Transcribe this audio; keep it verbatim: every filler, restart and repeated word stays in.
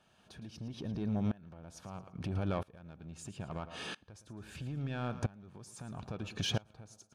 natürlich nicht in den Momenten, weil das war die Hölle auf Erden, da bin ich sicher, aber dass du viel mehr dein Bewusstsein auch dadurch geschärft hast,